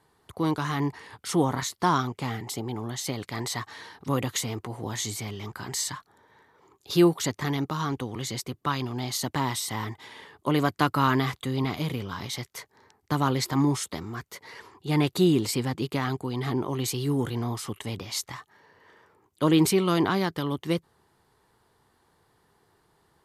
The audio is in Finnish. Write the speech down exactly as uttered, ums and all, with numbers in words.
kuinka hän suorastaan käänsi minulle selkänsä voidakseen puhua Gisellen kanssa. Hiukset hänen pahantuulisesti painuneessa päässään olivat takaa nähtyinä erilaiset, tavallista mustemmat, ja ne kiilsivät ikään kuin hän olisi juuri noussut vedestä. Olin silloin ajatellut vettä